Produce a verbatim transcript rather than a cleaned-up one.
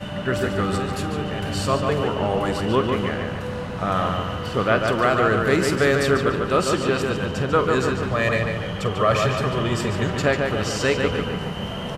that goes into it, and it's something we're always looking at. Um, so that's a rather invasive answer, but it does suggest that Nintendo isn't planning to rush into releasing new tech for the sake of it.